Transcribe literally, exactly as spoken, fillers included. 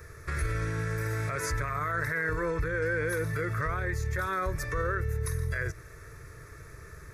A star heralded the Christ child's birth as